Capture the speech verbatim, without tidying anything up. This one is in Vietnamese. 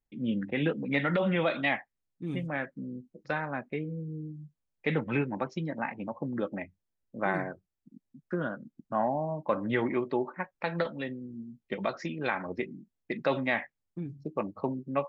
nhìn cái lượng bệnh nhân nó đông như vậy nha, Ừ. nhưng mà ừ, thực ra là cái cái đồng lương mà bác sĩ nhận lại thì nó không được này, và Ừ. tức là nó còn nhiều yếu tố khác tác động lên kiểu bác sĩ làm ở viện viện công nha, Ừ. chứ còn không nó